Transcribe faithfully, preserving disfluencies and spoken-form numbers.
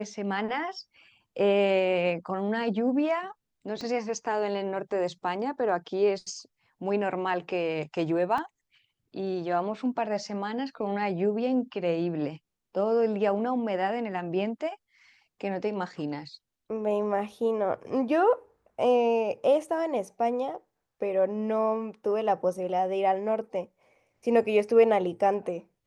semanas eh, con una lluvia. No sé si has estado en el norte de España, pero aquí es muy normal que, que llueva y llevamos un par de semanas con una lluvia increíble. Todo el día una humedad en el ambiente que no te imaginas. Me imagino. Yo eh, he estado en España, pero no tuve la posibilidad de ir al norte, sino que yo estuve en Alicante.